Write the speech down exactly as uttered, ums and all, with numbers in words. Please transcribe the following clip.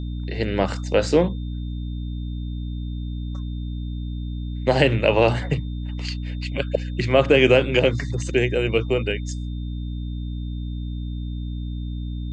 hinmacht, weißt du? Nein, aber ich, ich, mag- ich mag deinen Gedankengang, dass du direkt an den Balkon denkst.